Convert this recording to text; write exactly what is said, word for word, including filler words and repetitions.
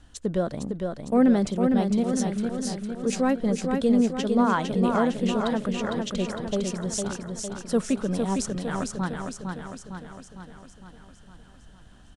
The building, the building, ornamented with magnificent fruits, which ripen at the beginning of July in the artificial temperature which takes the place of the sun, so frequently absent in our climate.